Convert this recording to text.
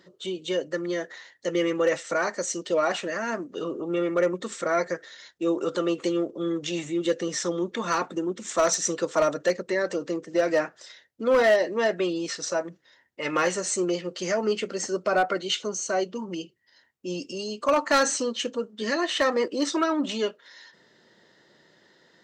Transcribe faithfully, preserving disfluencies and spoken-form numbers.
de, de, da, minha, da minha memória fraca, assim, que eu acho, né? Ah, eu, minha memória é muito fraca, eu, eu também tenho um desvio de atenção muito rápido e muito fácil, assim, que eu falava até que eu tenho, eu tenho T D A H. Não é, não é bem isso, sabe? É mais assim mesmo que realmente eu preciso parar para descansar e dormir. E, e colocar assim, tipo, de relaxar mesmo. Isso não é um dia.